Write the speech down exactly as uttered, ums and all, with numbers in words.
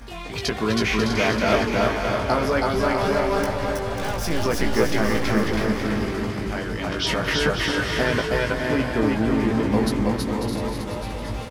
To bring the shit back up. I was like, I was like, that seems like a good time to turn to higher infrastructure and and complete the most most most.